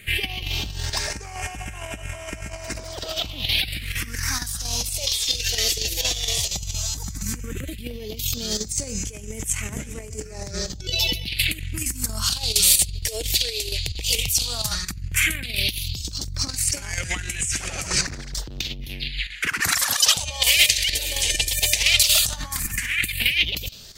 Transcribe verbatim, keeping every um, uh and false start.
You were listening to Gamertag Radio with your host Godfrey, Pete Rock, Paris, Posty. I won this one.